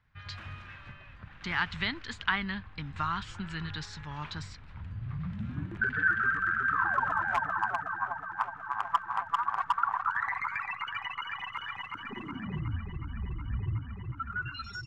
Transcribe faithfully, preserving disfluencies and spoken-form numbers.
Der Advent ist eine, im wahrsten Sinne des Wortes,